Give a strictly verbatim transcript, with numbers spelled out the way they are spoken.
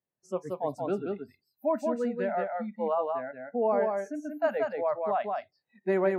of responsibilities. Fortunately, there are people out there who are sympathetic to our plight. They write